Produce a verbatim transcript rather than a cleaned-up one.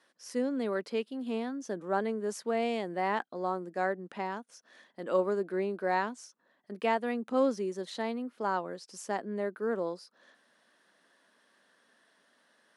Soon they were taking hands and running this way and that along the garden paths and over the green grass, and gathering posies of shining flowers to set in their girdles.